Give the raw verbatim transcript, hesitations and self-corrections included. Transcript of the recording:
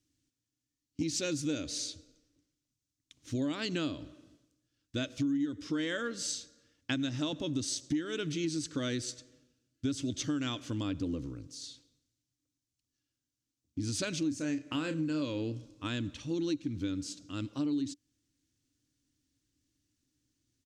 He says this, "For I know that through your prayers and the help of the Spirit of Jesus Christ, this will turn out for my deliverance." He's essentially saying, I know, I am totally convinced, I'm utterly